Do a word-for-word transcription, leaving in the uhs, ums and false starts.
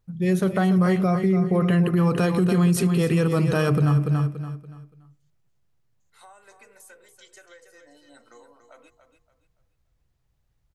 Race time भाई काफी important भी होता है, क्योंकि वहीं से कैरियर बनता है अपना अपना अपना हाँ लेकिन सभी टीचर वैसे नहीं है ब्रो। अभी